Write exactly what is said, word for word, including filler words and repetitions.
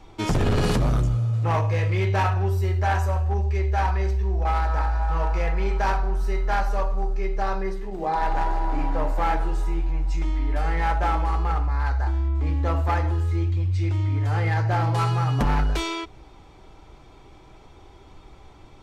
Não quer me dar buceta só porque tá menstruada. Não quer me dar buceta só porque tá menstruada. Então faz o seguinte, piranha, dá uma mamada. Então faz o seguinte, piranha, dá uma mamada.